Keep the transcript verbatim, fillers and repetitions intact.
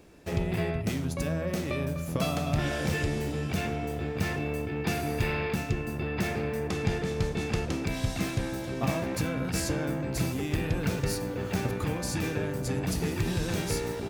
He was deified. After seventy years, of course it ends in tears.